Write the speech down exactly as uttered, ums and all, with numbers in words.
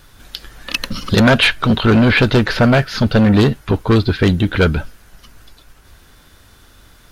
Les matchs contre le Neuchâtel Xamax sont annulés pour cause de faillite du club.